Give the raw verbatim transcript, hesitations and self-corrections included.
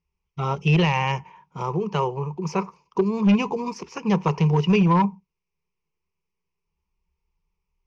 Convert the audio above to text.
Ờ, ý là ờ, Vũng Tàu cũng sắp cũng hình như cũng sắp sát nhập vào thành phố Hồ Chí Minh đúng không?